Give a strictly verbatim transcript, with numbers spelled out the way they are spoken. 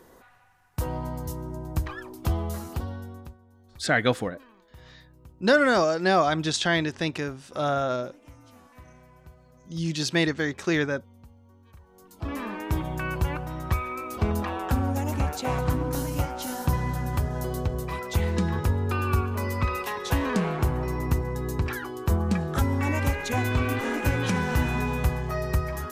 Sorry, go for it. No, no, no, no. I'm just trying to think of. Uh, you just made it very clear that.